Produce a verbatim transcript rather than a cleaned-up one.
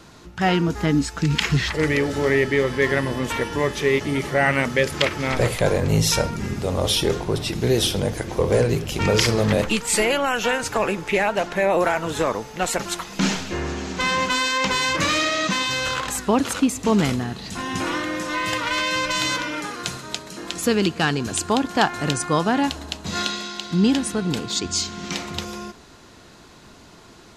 Pravimo tenisko igrište. Prvi ugovor je bio dve gramofonske ploče i hrana besplatna. Pehare nisam donosio kući, bili su nekako veliki, mrzilo me. I cela ženska olimpijada peva u ranu zoru, na srpskom. Sportski spomenar. Sa velikanima sporta razgovara Miroslav Nešić.